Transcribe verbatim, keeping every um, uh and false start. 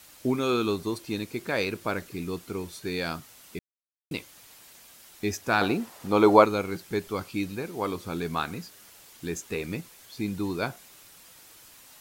uno de los dos tiene que caer para que el otro sea el. Stalin no le guarda respeto a Hitler o a los alemanes, les teme, sin duda.